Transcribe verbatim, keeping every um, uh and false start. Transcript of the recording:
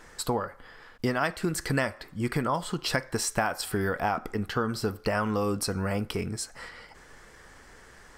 store. In iTunes Connect, you can also check the stats for your app in terms of downloads and rankings.